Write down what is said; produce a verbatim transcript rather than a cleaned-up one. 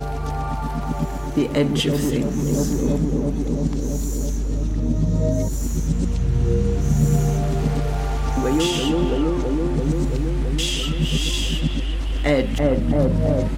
The edge of things. Which edge, edge, edge, edge.